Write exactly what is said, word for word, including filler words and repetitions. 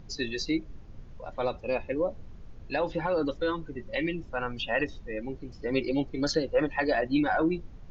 جيسي وقفلها بطريقه حلوه. لو في حاجه اضافيه ممكن تتعمل فانا مش عارف ممكن تتعمل ايه. ممكن مثلا يتعمل حاجه قديمه قوي